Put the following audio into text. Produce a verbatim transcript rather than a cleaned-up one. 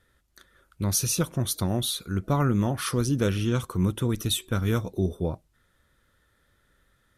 Dans ces circonstances, le Parlement choisit d'agir comme autorité supérieure au roi.